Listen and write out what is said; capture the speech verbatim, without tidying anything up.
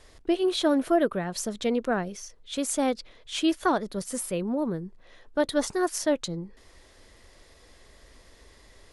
Being shown photographs of Jenny Bryce, she said she thought it was the same woman, but was not certain.